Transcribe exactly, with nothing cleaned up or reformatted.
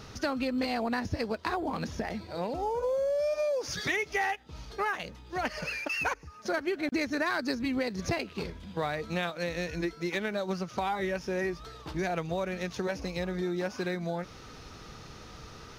Don't get mad when I say what I want to say. Oh, speak it. Right. Right. So if you can diss it out, just be ready to take it. Right. Now, and the, the internet was afire yesterday. You had a more than interesting interview yesterday morning.